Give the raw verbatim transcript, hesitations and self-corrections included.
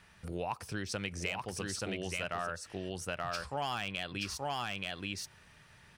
walk through some examples walk through of schools some examples that are of schools that are trying at least trying at least